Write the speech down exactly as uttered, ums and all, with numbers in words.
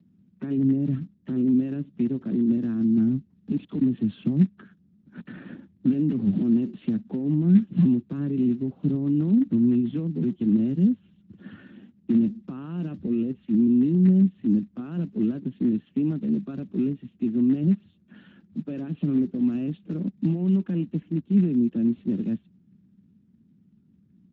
Καλημέρα, καλημέρα Σπύρο, καλημέρα Άννα. Βρίσκομαι σε σοκ. Δεν το έχω χωνέψει ακόμα. Θα μου πάρει λίγο χρόνο, νομίζω, μπορεί και μέρες. Είναι πάρα πολλές οι μνήμες, είναι πάρα πολλά τα συναισθήματα, είναι πάρα πολλές οι στιγμές που περάσαμε με το μαέστρο. Μόνο καλλιτεχνική δεν ήταν η συνεργασία.